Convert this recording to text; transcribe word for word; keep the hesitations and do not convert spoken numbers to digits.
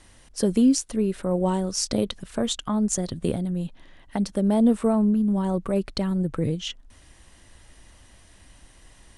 So these three for a while stayed the first onset of the enemy, and the men of Rome meanwhile brake down the bridge.